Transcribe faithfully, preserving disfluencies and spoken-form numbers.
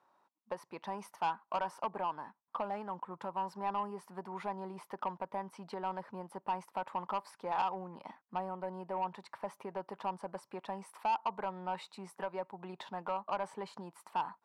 bezpieczeństwa oraz obronę. Kolejną kluczową zmianą jest wydłużenie listy kompetencji dzielonych między państwa członkowskie a Unię. Mają do niej dołączyć kwestie dotyczące bezpieczeństwa, obronności, zdrowia publicznego oraz leśnictwa.